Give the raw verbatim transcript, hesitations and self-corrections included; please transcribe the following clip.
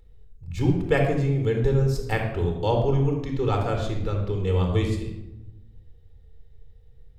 Jute packaging maintenance অ্যাক্টও অপরিবর্তিত রাখার সিদ্ধান্ত নেওয়া হয়েছে।